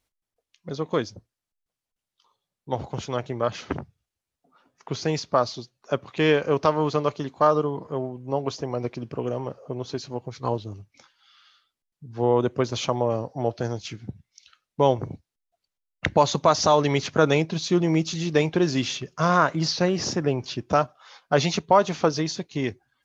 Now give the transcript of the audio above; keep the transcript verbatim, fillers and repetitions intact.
Mesma coisa. Vamos continuar aqui embaixo. Ficou sem espaços. É porque eu estava usando aquele quadro, eu não gostei mais daquele programa, eu não sei se eu vou continuar usando. Vou depois achar uma, uma alternativa. Bom, posso passar o limite para dentro se o limite de dentro existe. Ah, isso é excelente, tá? A gente pode fazer isso aqui.